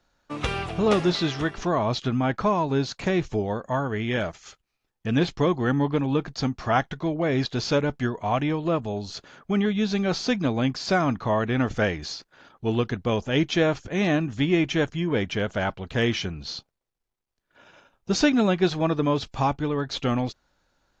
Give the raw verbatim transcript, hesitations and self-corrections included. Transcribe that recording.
Hello, this is Rick Frost, and my call is K four R E F. In this program, we're going to look at some practical ways to set up your audio levels when you're using a SignaLink sound card interface. We'll look at both H F and V H F U H F applications. The SignaLink is one of the most popular external